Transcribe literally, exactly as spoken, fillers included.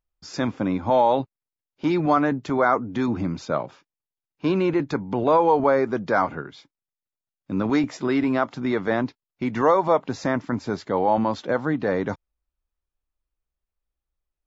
Symphony Hall, he wanted to outdo himself. He needed to blow away the doubters. In the weeks leading up to the event, he drove up to San Francisco almost every day to